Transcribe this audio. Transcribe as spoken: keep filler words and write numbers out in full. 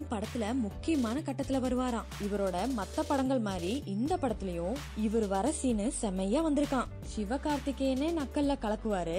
படத்துல முக்கியமான கட்டத்துல வருவாராம். இவரோட மத்த படங்கள் மாதிரி இந்த படத்துலயும் இவர் வர சீனு செம்மையா வந்திருக்கான். சிவகார்த்திகேயனே நக்கல்ல கலக்குவாரு.